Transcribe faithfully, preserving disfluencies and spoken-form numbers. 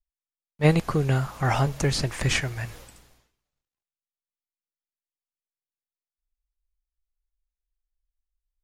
Many Kuna are hunters and fishermen.